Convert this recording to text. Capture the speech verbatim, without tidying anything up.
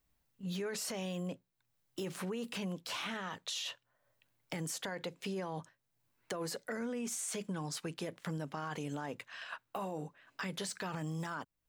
you're saying if we can catch and start to feel those early signals we get from the body, like, oh, I just got a nut,